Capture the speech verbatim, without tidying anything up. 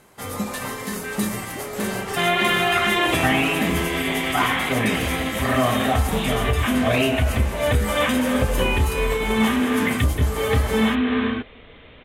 Production.